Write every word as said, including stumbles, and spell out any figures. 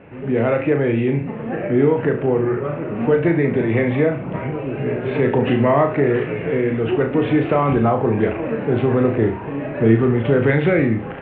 Viajar aquí a Medellín, yo digo que por fuentes de inteligencia se confirmaba que eh, los cuerpos sí estaban del lado colombiano. Eso fue lo que me dijo el ministro de Defensa y